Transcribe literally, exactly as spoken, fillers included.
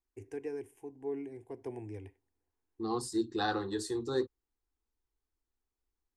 historia del fútbol en cuanto a mundiales. No, sí, claro, yo siento de